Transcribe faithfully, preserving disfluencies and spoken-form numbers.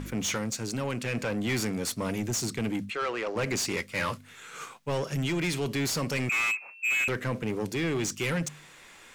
Insurance has no intent on using this money. This is going to be purely a legacy account. Well, annuities will do something their company will do is guarantee